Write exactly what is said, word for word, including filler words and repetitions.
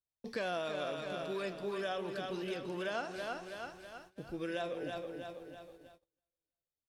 que, que puguem cobrar el que podria cobrar, ho cobrarà...